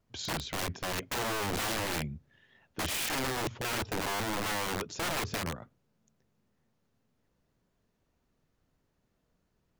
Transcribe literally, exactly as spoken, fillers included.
right, the unveiling, the showing forth of the new world, et cetera, et cetera.